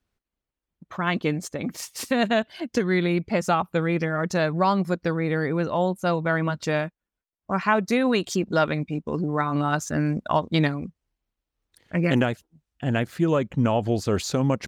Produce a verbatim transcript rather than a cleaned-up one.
prank instinct to, to really piss off the reader or to wrong-foot the reader. It was also very much a, well, how do we keep loving people who wrong us? And, all, you know, again. And I, and I feel like novels are so much